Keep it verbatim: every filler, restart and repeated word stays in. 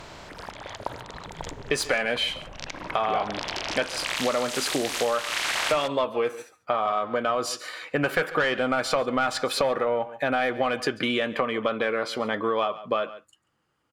is Spanish. Um, yeah. That's what I went to school for. Fell in love with uh, when I was in the fifth grade, and I saw The Mask of Zorro, and I wanted to be Antonio Banderas when I grew up, but